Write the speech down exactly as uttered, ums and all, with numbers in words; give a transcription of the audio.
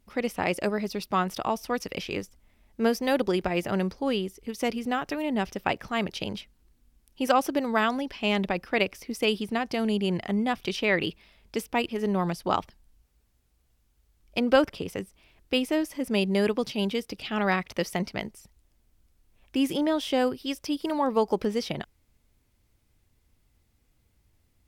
criticized over his response to all sorts of issues, most notably by his own employees who said he's not doing enough to fight climate change. He's also been roundly panned by critics who say he's not donating enough to charity, despite his enormous wealth. In both cases, Bezos has made notable changes to counteract those sentiments. These emails show he's taking a more vocal position.